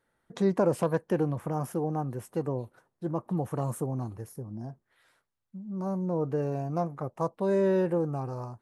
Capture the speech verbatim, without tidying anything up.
聞いたら喋ってるのフランス語なんですけど、字幕もフランス語なんですよね。なので、なんか例えるなら、